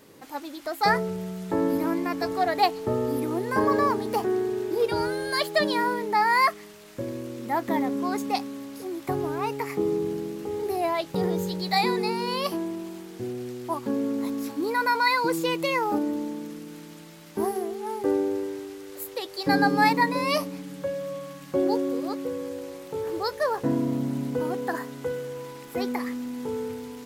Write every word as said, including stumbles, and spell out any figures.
旅人さん、いろんなところでいろんなものを見ていろんな人に会うんだ。だからこうして君とも会えた。出会いって不思議だよね。あ、君の名前を教えてよ。うんうん、素敵な名前だね。僕僕はおっと着いた。